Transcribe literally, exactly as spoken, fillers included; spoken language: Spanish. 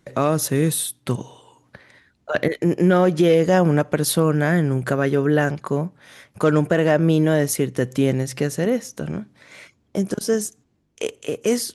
Hace esto. Eh, No llega una persona en un caballo blanco con un pergamino a decirte tienes que hacer esto, ¿no? Entonces, e- e- es